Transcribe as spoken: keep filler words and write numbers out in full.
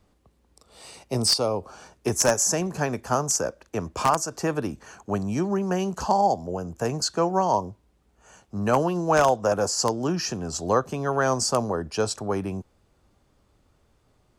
And so it's that same kind of concept in positivity. When you remain calm when things go wrong, knowing well that a solution is lurking around somewhere just waiting.